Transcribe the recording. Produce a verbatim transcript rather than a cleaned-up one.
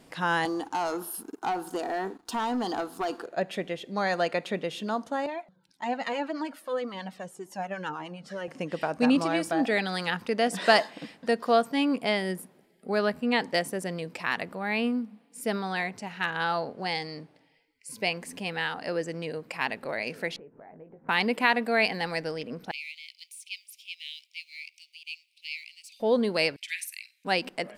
icon of of their time and of like a tradition, more like a traditional player. I haven't, I haven't like fully manifested, so I don't know. I need to like think about that more. We need more, to do some journaling after this, but the cool thing is we're looking at this as a new category, similar to how when Spanx came out, it was a new category for shapewear. They defined a category, and then we're the leading player in it. When Skims came out, they were the leading player in this whole new way of dressing. Like,